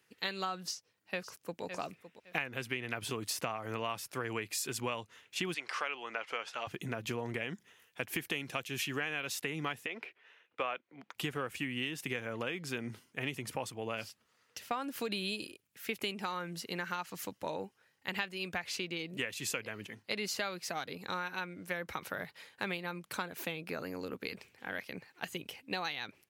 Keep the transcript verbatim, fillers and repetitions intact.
and loves her football club. And has been an absolute star in the last three weeks as well. She was incredible in that first half in that Geelong game. Had fifteen touches. She ran out of steam, I think. But give her a few years to get her legs and anything's possible there. To find the footy fifteen times in a half of football and have the impact she did. Yeah, she's so damaging. It is so exciting. I, I'm very pumped for her. I mean, I'm kind of fangirling a little bit, I reckon. I think. No, I am.